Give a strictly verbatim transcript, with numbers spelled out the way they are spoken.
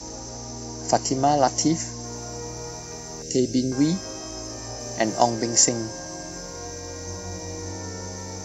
Fatimah Lateef, Tay Bin Wee, and Ong Beng Seng.